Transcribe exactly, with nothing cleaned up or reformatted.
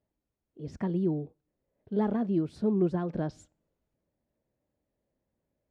És Caliu. La ràdio som nosaltres.